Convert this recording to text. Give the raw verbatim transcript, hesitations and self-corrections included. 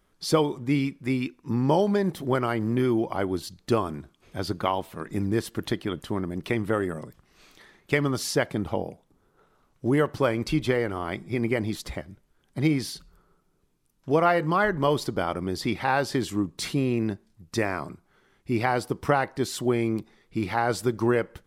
So the the moment when I knew I was done as a golfer in this particular tournament came very early. Came on the second hole. We are playing, T J and I, and again, he's ten. And he's, what I admired most about him is he has his routine down. He has the practice swing. He has the grip.